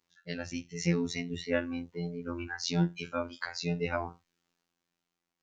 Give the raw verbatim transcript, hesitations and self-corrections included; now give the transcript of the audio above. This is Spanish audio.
El aceite se usa industrialmente en iluminación y fabricación de jabón.